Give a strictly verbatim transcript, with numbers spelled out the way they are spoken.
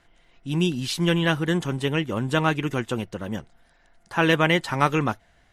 이미 이십 년이나 흐른 전쟁을 연장하기로 결정했더라면 탈레반의 장악을 막